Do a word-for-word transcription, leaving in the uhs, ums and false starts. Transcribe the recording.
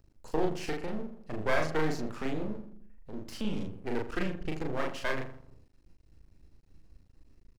cold chicken and raspberries and cream, and tea in a pretty pink and white china.